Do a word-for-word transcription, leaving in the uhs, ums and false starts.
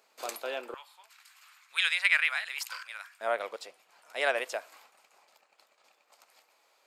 Pantalla en rojo. Uy, lo tienes aquí arriba, eh, le he visto. Mierda, me voy a ver el coche. Ahí a la derecha.